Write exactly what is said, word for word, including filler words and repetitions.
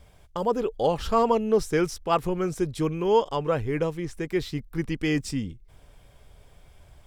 আমাদের অসামান্য সেল্‌স পারফরম্যান্সের জন্য আমরা হেড অফিস থেকে স্বীকৃতি পেয়েছি।